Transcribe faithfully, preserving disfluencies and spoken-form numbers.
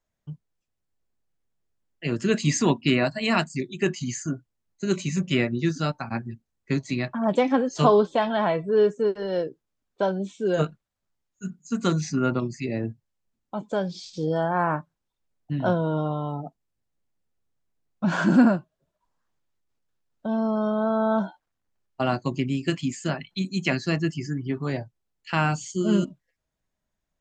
哎呦，这个提示我给啊，它因为它只有一个提示，这个提示给了你就知道答案了，不用紧啊。啊，这样它是说抽象的还是是真实的？是是真实的东西来的。哦，真实的啊，嗯，呃，呃，好了，我给你一个提示啊，一一讲出来这提示你就会啊。它是嗯，